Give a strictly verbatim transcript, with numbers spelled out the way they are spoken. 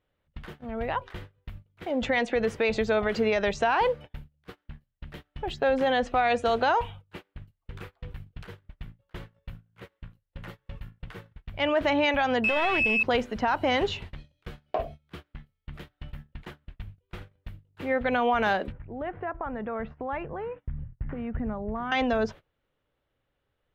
There we go. And transfer the spacers over to the other side. Push those in as far as they'll go. And with a hand on the door, we can place the top hinge. You're going to want to lift up on the door slightly so you can align those